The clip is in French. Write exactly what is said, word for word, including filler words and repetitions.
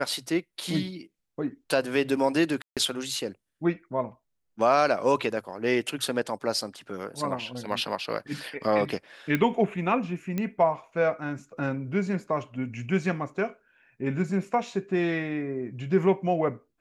université Oui, qui oui, t'avait demandé de créer ce logiciel. oui, voilà. Voilà, ok, d'accord. Les trucs se mettent en place un petit peu. Ouais, ça Voilà, marche, ouais, ça ouais. marche, ça marche, ouais. Et, et- Ouais, ok. et- et donc, au final, j'ai fini par faire un, un deuxième stage de- du deuxième master. Et le deuxième stage, c'était du développement web.